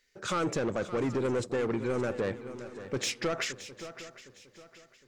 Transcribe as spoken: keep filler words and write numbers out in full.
content of like what he did on this day, what he did on that day, but structure.